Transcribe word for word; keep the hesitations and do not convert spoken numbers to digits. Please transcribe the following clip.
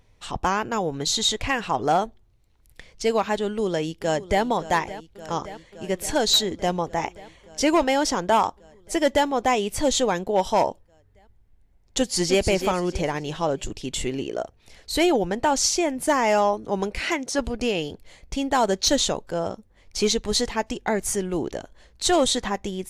好吧，那我们试试看好了。结果他就录了一个 demo 带啊，一个测试 demo 带。结果没有想到，这个 demo 带一测试完过后，就直接被放入铁达尼号的主题曲里了。所以我们到现在哦，我们看这部电影听到的这首歌，其实不是他第二次录的，就是他第一